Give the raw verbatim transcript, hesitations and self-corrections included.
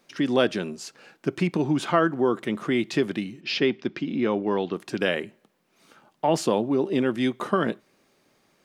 industry legends, the people whose hard work and creativity shape the P E O world of today. Also, we'll interview current